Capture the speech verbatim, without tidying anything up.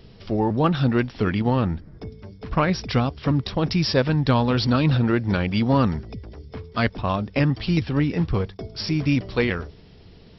for one hundred thirty-one dollars. Price drop from twenty-seven thousand nine hundred ninety-one dollars. iPod M P three input, C D player.